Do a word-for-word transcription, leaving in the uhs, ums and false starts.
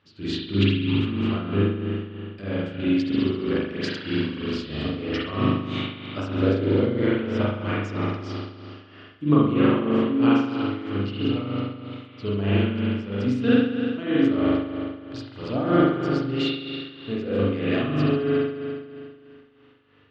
Durch, durch die Prüfungsfakten äh, fließt die Prüfung extrem flüssig von mir sparen. Also vielleicht irgendwie sagt mein Satz. Immer mehr, früher hast du so nicht gesagt. So meine gesagt, siehst du, meine gesagt, bist du Versager, kannst du es nicht, wenn es einfach mehr lernen soll.